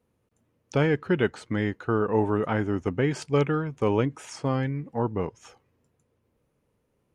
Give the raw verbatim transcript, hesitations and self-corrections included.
Diacritics may occur over either the base letter, the length sign, or both.